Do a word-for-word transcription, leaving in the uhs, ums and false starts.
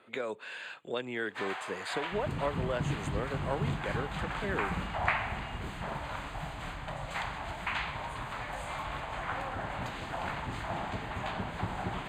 ago, one year ago today. So what are the lessons learned, and are we better prepared?